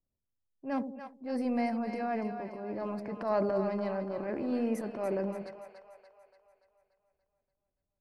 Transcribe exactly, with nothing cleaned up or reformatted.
No, yo sí me dejo llevar un poco, digamos que todas las mañanas lo reviso, todas las noches.